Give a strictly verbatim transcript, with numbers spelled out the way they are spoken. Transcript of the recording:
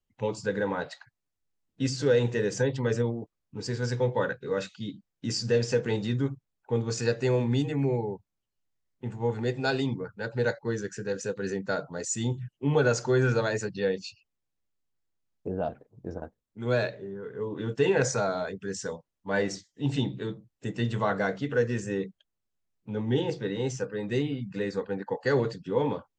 pontos da gramática. Isso é interessante, mas eu não sei se você concorda. Eu acho que isso deve ser aprendido quando você já tem um mínimo envolvimento na língua. Não é a primeira coisa que você deve ser apresentado, mas sim uma das coisas a mais adiante. Exato, exato. Não é? Eu, eu, eu tenho essa impressão. Mas, enfim, eu tentei devagar aqui para dizer, na minha experiência, aprender inglês ou aprender qualquer outro idioma